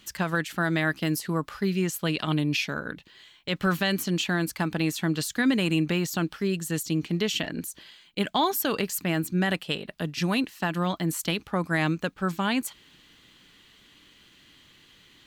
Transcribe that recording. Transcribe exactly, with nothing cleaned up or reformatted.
It's coverage for Americans who were previously uninsured. It prevents insurance companies from discriminating based on pre-existing conditions. It also expands Medicaid, a joint federal and state program that provides